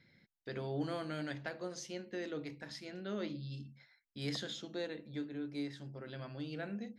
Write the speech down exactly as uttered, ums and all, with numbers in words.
pero uno no, no está consciente de lo que está haciendo y, y eso es súper, yo creo que es un problema muy grande